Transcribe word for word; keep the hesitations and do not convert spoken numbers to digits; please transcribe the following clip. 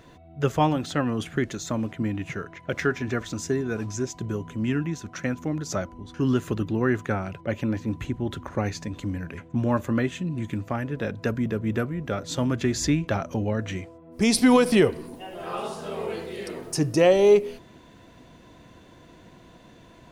The following sermon was preached at Soma Community Church, a church in Jefferson City that exists to build communities of transformed disciples who live for the glory of God by connecting people to Christ in community. For more information, you can find it at w w w dot soma j c dot org. Peace be with you. And also with you. Today,